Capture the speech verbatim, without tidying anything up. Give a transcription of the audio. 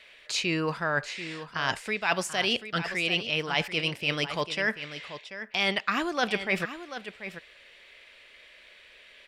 to her, to her uh, free Bible study uh, free Bible on creating study, a life-giving family, life-giving culture. family culture. And I would love and to pray for I would love to pray for